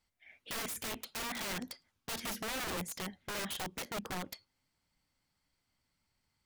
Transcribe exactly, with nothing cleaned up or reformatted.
He escaped unhurt, but his royal minister, Marshal Bittencourt,